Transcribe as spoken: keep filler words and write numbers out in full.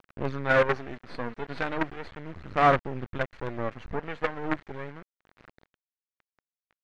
Dat was een, uh, was een interessante. Er zijn overigens genoeg gevaarlijker om de plek van, uh, van Sportlers dan we hoeven te nemen.